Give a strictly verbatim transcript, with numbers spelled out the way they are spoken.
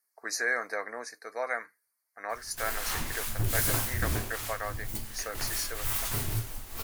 Kui see on diagnoositud varem, on arst tõenäoliselt kirjutanud välja kiirabipreparaadi, mis oleks sisse võtta.